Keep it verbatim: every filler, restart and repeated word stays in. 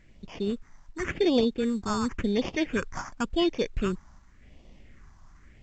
See, Mister Lincoln goes to Mister Hicks, a portrait painter.